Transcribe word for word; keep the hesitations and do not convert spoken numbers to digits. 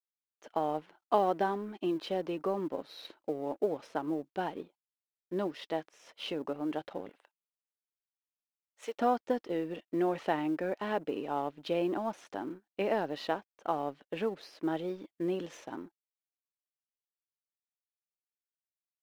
av Adam Inchedi Gombos och Åsa Moberg, Norstedts tjugohundratolv. Citatet ur Northanger Abbey av Jane Austen är översatt av Rosmarie Nilsen.